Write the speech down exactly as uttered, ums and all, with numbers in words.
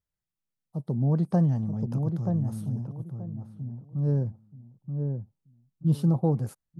あと、モーリタニアにも行ったことありますね。ええ、ええ、西の方です。